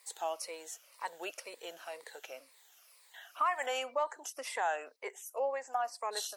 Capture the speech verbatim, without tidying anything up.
parties and weekly in-home cooking. Hi Renee, welcome to the show. It's always nice for our listeners